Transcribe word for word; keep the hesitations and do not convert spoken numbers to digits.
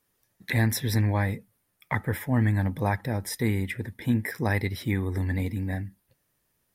Dancers in white are performing on a blacked out stage with a pink lighted hue illuminating them.